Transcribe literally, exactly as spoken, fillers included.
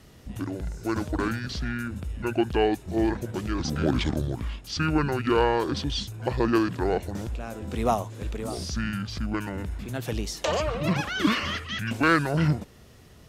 Pero bueno, por ahí sí me han contado otras compañeras. Rumores o rumores. Sí, bueno, ya eso es más allá del trabajo, ¿no? Claro, el privado, el privado. Sí, sí, bueno. Final feliz. Y bueno.